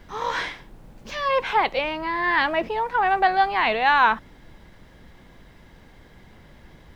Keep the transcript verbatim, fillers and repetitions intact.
แค่ iPad เองอะทำไมพี่ต้องทำให้มันเป็นเรื่องใหญ่ด้วยอะ